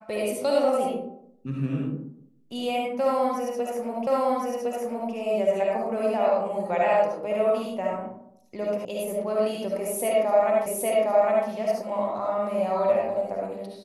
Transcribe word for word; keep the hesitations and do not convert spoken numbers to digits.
pues cosas así. Y entonces, pues como que, entonces, pues como que ella se la compró y la muy barato, pero ahorita lo que ese pueblito que es cerca a Barranquilla, cerca a Barranquilla es como a media hora, cuarenta minutos.